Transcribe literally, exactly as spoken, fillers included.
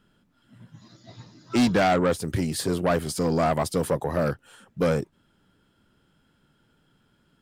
He died, rest in peace. His wife is still alive. I still fuck with her, but